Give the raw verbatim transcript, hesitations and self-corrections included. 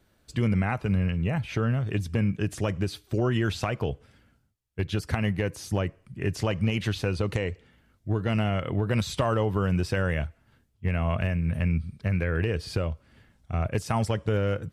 doing the math and, and yeah, sure enough, it's been, it's like this four year cycle. It just kind of gets like, it's like nature says, okay, we're gonna, we're gonna start over in this area, you know, and, and, and there it is. So uh, it sounds like the,